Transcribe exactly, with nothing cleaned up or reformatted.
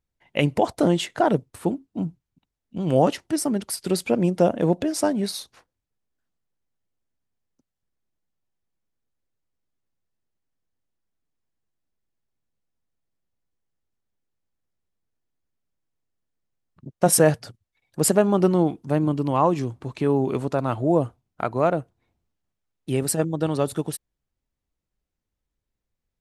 É importante. Cara, foi um, um, um ótimo pensamento que você trouxe pra mim, tá? Eu vou pensar nisso. Tá certo. Você vai me mandando, vai me mandando áudio, porque eu, eu vou estar na rua agora, e aí você vai me mandando os áudios que eu consigo.